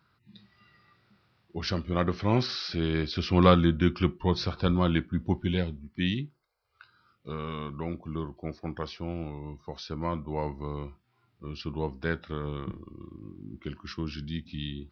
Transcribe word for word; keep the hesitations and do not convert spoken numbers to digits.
au championnat de France. Ce sont là les deux clubs certainement les plus populaires du pays. Euh, donc leurs confrontations euh, forcément doivent, euh, se doivent d'être euh, quelque chose, je dis, qui,